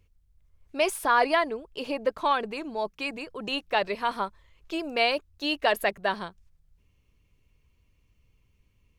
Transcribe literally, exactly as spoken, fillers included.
ਮੈਂ ਸਾਰਿਆਂ ਨੂੰ ਇਹ ਦਿਖਾਉਣ ਦੇ ਮੌਕੇ ਦੀ ਉਡੀਕ ਕਰ ਰਿਹਾ ਹਾਂ ਕੀ ਮੈਂ ਕੀ ਕਰ ਸਕਦਾ ਹਾਂ।